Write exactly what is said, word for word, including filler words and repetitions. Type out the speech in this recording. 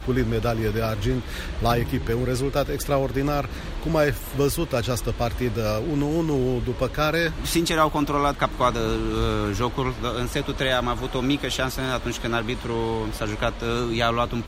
Culit medalie de argint la echipe. Un rezultat extraordinar. Cum ai văzut această partidă? unu unu, după care... Sincer, au controlat cap-coadă uh, jocul. În setul trei am avut o mică șansă atunci când arbitru s-a jucat, uh, i-a luat un